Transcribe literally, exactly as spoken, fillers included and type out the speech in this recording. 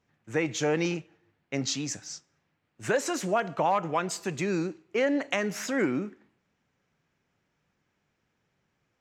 their journey in Jesus. This is what God wants to do in and through